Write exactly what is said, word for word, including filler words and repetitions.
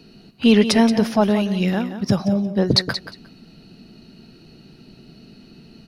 He returned the following year with a home-built car.